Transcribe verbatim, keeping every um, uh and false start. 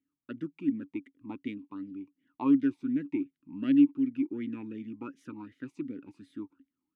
ꯑꯗꯨꯛꯀꯤ ꯃꯇꯤꯛ ꯃꯇꯦꯡ ꯄꯥꯡꯂꯤ꯫ ꯑꯗꯨꯗꯁꯨ ꯅꯠꯇꯦ, ꯃꯅꯤꯄꯨꯔꯒꯤ ꯑꯣꯏꯅ ꯂꯩꯔꯤꯕ ꯁꯉꯥꯏ ꯐꯦꯁꯇꯤꯚꯦꯜ ꯑꯁꯤꯁꯨ